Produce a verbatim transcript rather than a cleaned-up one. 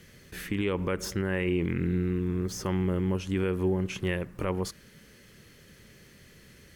W chwili obecnej są możliwe wyłącznie prawo